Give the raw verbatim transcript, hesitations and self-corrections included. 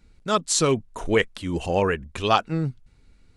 Not so quick, you horrid glutton!